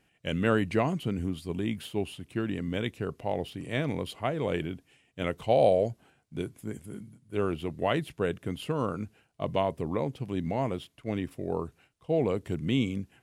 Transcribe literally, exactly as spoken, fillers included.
And Mary Johnson, who's the League's Social Security and Medicare policy analyst, highlighted in a call that th- th- there is a widespread concern about the relatively modest twenty-four COLA could mean